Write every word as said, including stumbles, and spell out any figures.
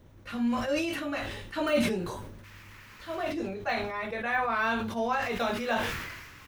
ทำไมเอ้ยทำไมทำไมถึงทำไมถึงแต่งงานกันได้วะเพราะว่าไอตอนที่เรา